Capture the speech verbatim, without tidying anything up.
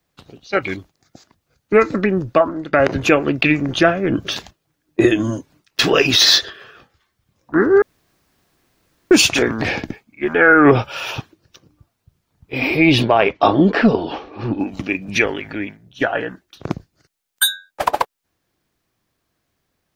So, Jim, you ever been bummed about the Jolly Green Giant? Um, twice. Interesting. You know, he's my uncle, ooh, big Jolly Green Giant.